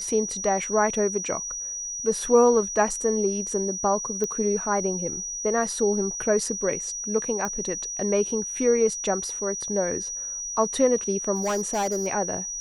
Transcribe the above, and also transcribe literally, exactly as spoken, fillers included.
seemed to dash right over Jock, the swirl of dust and leaves and the bulk of the kudu hiding him. Then I saw him close abreast, looking up at it and making furious jumps for its nose, alternately from one side and the other,